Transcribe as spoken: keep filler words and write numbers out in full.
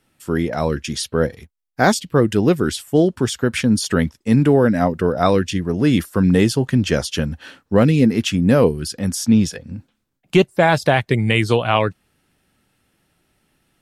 free allergy spray. Astepro delivers full prescription-strength indoor and outdoor allergy relief from nasal congestion, runny and itchy nose, and sneezing. Get fast-acting nasal allergy